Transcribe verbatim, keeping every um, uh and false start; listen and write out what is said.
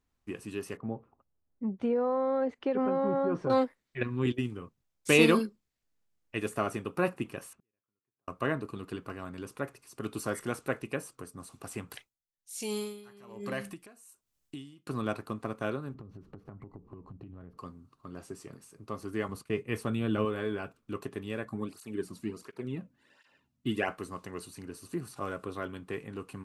Y así yo decía como, Dios, qué qué tan juiciosa. hermoso. Era muy lindo. Pero Sí, ella estaba haciendo prácticas, estaba pagando con lo que le pagaban en las prácticas. Pero tú sabes que las prácticas, pues no son para siempre. Acabó sí. prácticas y pues no la recontrataron, entonces pues tampoco pudo continuar con, con las sesiones. Entonces digamos que eso a nivel laboral, lo que tenía era como los ingresos fijos que tenía y ya pues no tengo esos ingresos fijos. Ahora pues realmente en lo que